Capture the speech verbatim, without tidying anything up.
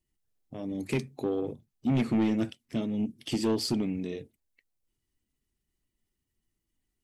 あの、結構意味不明な、あの、騎乗するんで、